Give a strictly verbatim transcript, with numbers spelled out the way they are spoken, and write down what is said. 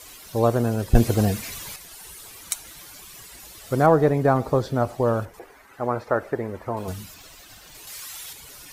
eleven and a tenth of an inch. But now we're getting down close enough where I want to start fitting the tone ring.